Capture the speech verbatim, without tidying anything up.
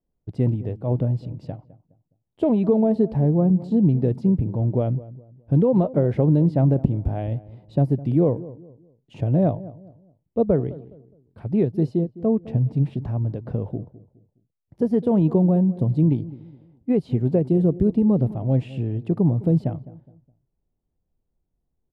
建立的高端形象。众颐公关是台湾知名的精品公关，很多我们耳熟能详的品牌，像是 Dior、Chanel、Burberry、卡地尔这些都曾经是他们的客户。这次众颐公关总经理岳启如在接受 Beauty Mode 的访问时，就跟我们分享